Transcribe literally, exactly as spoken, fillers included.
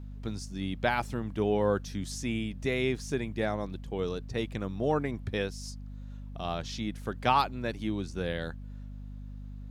opens the bathroom door to see Dave sitting down on the toilet taking a morning piss. Uh, she'd forgotten that he was there.